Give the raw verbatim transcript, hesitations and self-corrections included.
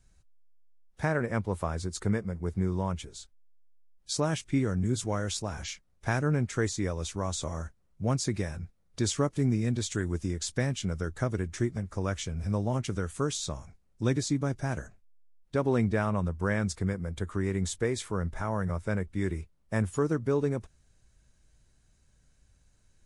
Pattern amplifies its commitment with new launches. Slash P R Newswire slash Pattern and Tracee Ellis Ross are, once again, disrupting the industry with the expansion of their coveted Treatment collection and the launch of their first song, Legacy by Pattern. Doubling down on the brand's commitment to creating space for empowering authentic beauty, and further building up